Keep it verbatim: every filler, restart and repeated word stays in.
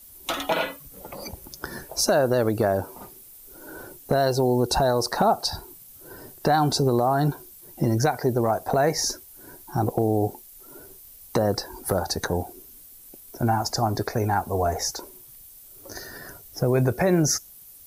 So there we go. There's all the tails cut down to the line in exactly the right place and all dead vertical. So now it's time to clean out the waste. So with the pins